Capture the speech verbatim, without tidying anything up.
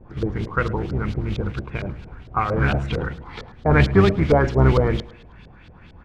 these incredible, you know, movie Jennifer Kent, Ari Aster. And I feel like you guys went away and